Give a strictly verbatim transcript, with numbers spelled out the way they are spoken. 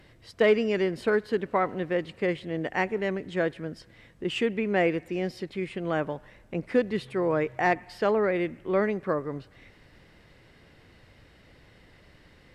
stating it inserts the Department of Education into academic judgments that should be made at the institution level and could destroy accelerated learning programs